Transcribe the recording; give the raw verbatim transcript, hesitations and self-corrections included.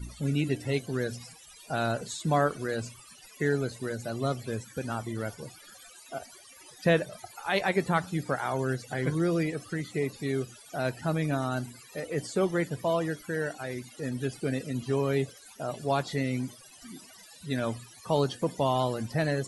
We need to take risks, uh, smart risks, fearless risks. I love this, but not be reckless. Uh, Ted, I, I could talk to you for hours. I really appreciate you uh, coming on. It's so great to follow your career. I am just going to enjoy uh, watching, you know, college football and tennis